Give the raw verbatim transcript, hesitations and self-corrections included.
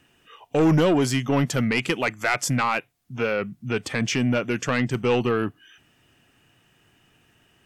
oh no, is he going to make it? Like, that's not the the tension that they're trying to build, or